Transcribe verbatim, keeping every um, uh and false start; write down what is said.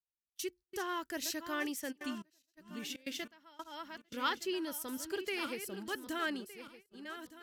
चित्ताकर्षकाणि सन्ति, विशेषतः प्राचीनसंस्कृतेः सम्बद्धानि।